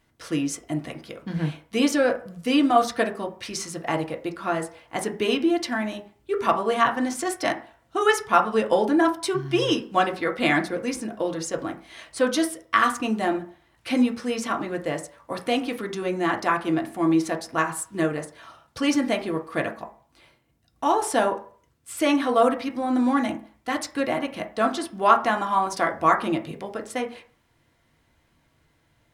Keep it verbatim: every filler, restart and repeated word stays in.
please and thank you. Mm-hmm. These are the most critical pieces of etiquette because as a baby attorney, you probably have an assistant who is probably old enough to mm-hmm. be one of your parents or at least an older sibling. So just asking them, can you please help me with this? Or thank you for doing that document for me, such last notice. Please and thank you are critical. Also, saying hello to people in the morning. That's good etiquette. Don't just walk down the hall and start barking at people, but say,